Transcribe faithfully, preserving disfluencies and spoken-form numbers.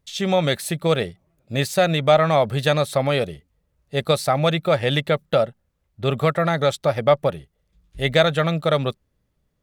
ପଶ୍ଚିମ ମେକ୍ସିକୋରେ ନିଶା ନିବାରଣ ଅଭିଯାନ ସମୟରେ ଏକ ସାମରିକ ହେଲିକପ୍ଟର ଦୁର୍ଘଟଣାଗ୍ରସ୍ତ ହେବା ପରେ ଏଗାର ଜଣଙ୍କର ମୃତ୍ୟୁ ।